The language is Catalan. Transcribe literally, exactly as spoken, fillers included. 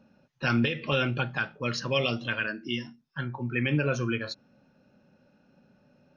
També poden pactar qualsevol altra garantia en compliment de les obligacions.